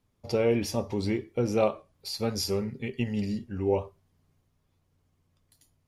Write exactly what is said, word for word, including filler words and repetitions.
Quant à elle s'imposaient Åsa Svansson et Emilie Loit.